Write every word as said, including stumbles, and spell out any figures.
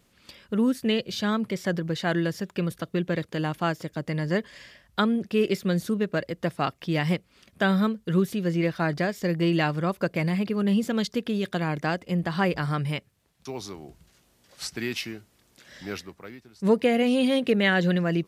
रूस ने शाम के सदर बशार अल असद के मुस्तकबिल पर इख्तिलाफात से क़त्ए नज़र अमन के इस मंसूबे पर इत्तफ़ाक़ किया है। ताहम रूसी वज़ीर ख़ारजा सरगेई लावरोव का कहना है कि वो नहीं समझते कि ये करारदाद इंतहाई अहम है। वो कह रहे हैं कि मैं आज होने वाली